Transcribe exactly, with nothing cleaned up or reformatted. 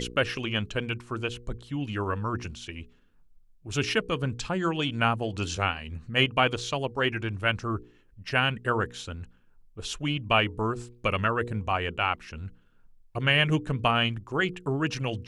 specially intended for this peculiar emergency, was a ship of entirely novel design made by the celebrated inventor John Ericsson, a Swede by birth but American by adoption, a man who combined great original